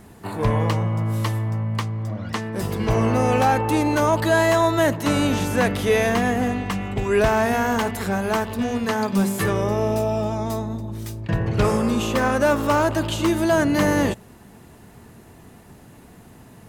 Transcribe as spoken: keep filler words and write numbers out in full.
אתמול נולד תינוק, היום מת איש זקן, אולי ההתחלה תמונה בסוף, לא נשאר דבר, תקשיב לנש